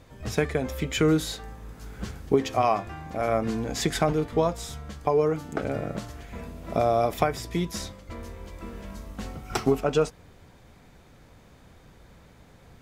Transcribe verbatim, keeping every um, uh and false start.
Second, features which are um, six hundred watts power, uh, uh, five speeds with adjust